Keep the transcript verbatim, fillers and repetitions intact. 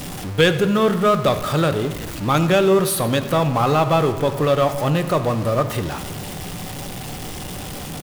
ବେଦନୋରର ଦଖଲରେ ମାଙ୍ଗାଲୋର ସମେତ ମାଲାବାର ଉପକୂଳର ଅନେକ ବନ୍ଦର ଥିଲା।